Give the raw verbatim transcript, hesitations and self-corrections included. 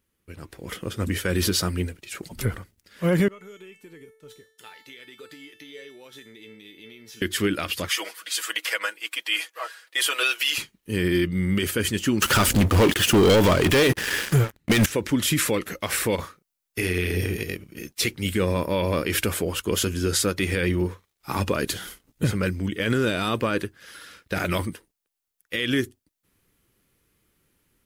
en rapport, og så når vi er færdige, så sammenligner vi de to rapporter. Ja. Og jeg kan godt høre, det er ikke det, der sker. Nej, det er det ikke, og det, det er jo også en, en, en intellektuel abstraktion, fordi selvfølgelig kan man ikke det. Det er sådan noget, vi øh, med fascinationskraften i behold kan stå og overveje i dag, ja. Men for politifolk og for øh, teknikere og efterforskere osv., så, så er det her jo arbejde, ja. Som alt muligt andet er arbejde. Der er nok alle